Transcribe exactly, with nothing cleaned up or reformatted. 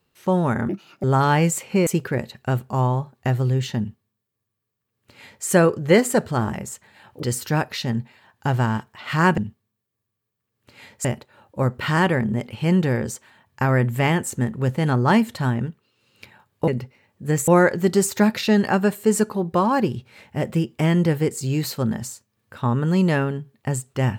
form lies his secret of all evolution. So this applies to destruction of a habit or pattern that hinders our advancement within a lifetime, or the, or the destruction of a physical body at the end of its usefulness, commonly known as death.